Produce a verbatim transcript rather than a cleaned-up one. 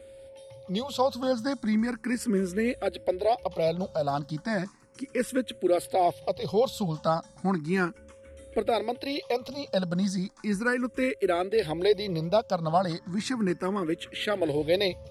New south Wales ਦੇ premier Chris means ਨੇ ਅੱਜ ਪੰਦਰਾਂ ਅਪ੍ਰੈਲ ਨੂੰ ਐਲਾਨ ਕੀਤਾ ਹੈ ਕਿ ਇਸ ਵਿੱਚ ਪੂਰਾ ਸਟਾਫ ਅਤੇ ਹੋਰ ਸਹੂਲਤਾਂ ਹੋਣਗੀਆਂ। ਪ੍ਰਧਾਨ ਮੰਤਰੀ ਐਂਥਨੀ ਐਲਬਨੀਜ਼ੀ ਇਜ਼ਰਾਈਲ ਉੱਤੇ ਈਰਾਨ ਦੇ ਹਮਲੇ ਦੀ ਨਿੰਦਾ ਕਰਨ ਵਾਲੇ ਵਿਸ਼ਵ ਨੇਤਾਵਾਂ ਵਿੱਚ ਸ਼ਾਮਲ ਹੋ ਗਏ ਨੇ।